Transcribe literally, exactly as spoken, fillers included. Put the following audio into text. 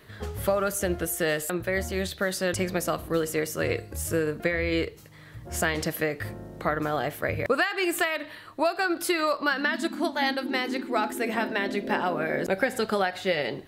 Photosynthesis. I'm a very serious person, takes myself really seriously. It's a very scientific part of my life right here. With that being said, welcome to my magical land of magic rocks that have magic powers. My crystal collection.